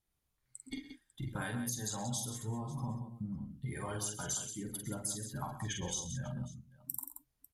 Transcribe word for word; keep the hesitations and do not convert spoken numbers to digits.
Die beiden Saisons davor konnten jeweils als Viertplatzierte abgeschlossen werden.